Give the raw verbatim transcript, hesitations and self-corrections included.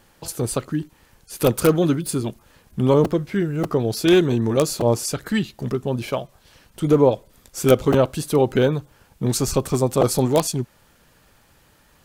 c'est un circuit. C'est un très bon début de saison. Nous n'aurions pas pu mieux commencer, mais Imola sera un circuit complètement différent. Tout d'abord, c'est la première piste européenne, donc ça sera très intéressant de voir si nous...